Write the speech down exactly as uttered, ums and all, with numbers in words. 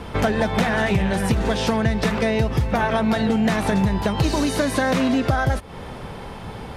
Kalagayan ng sitwasyon, nandyan kayo para malunasan. Handang ibuwis ang sarili para